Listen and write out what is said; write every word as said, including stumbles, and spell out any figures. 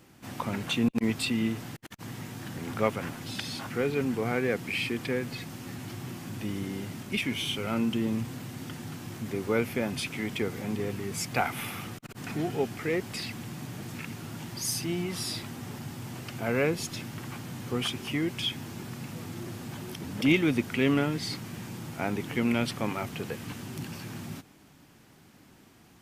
continuity in governance. President Buhari appreciated the issues surrounding the welfare and security of N D L A staff who operate, seize, arrest, prosecute, deal with the criminals, and the criminals come after them.